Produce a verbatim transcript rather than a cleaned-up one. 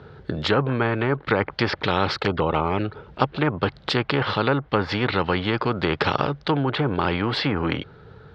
جب میں نے پریکٹس کلاس کے دوران اپنے بچے کے خلل پذیر رویے کو دیکھا تو مجھے مایوسی ہوئی۔